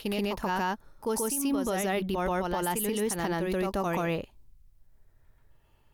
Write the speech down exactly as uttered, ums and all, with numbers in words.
খিনিত থকা কছিম বজাৰ দ্বীপৰ পলাচীলৈ স্থানান্তৰিত কৰে।